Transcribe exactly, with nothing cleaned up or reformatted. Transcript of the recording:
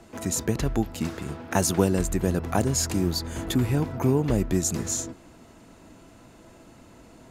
practice better bookkeeping as well as develop other skills to help grow my business.